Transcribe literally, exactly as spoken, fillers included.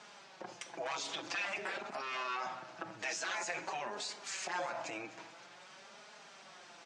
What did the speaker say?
was to take uh, designs and colors, formatting,